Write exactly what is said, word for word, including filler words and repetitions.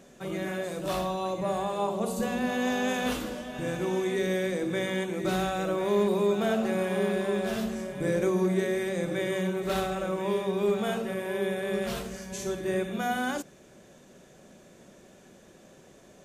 بابا حسین به روی منبر اومده، به روی منبر اومده شده مست